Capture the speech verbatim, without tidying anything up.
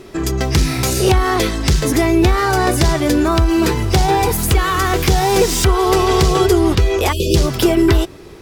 Я сгоняла за вином без всякой шуту. Я в юбке ми